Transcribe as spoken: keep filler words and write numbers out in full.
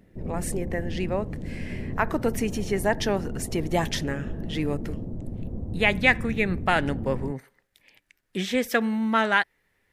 vlastne ten život. Ako to cítite? Za čo ste vďačná životu? Ja ďakujem Pánu Bohu, že som mala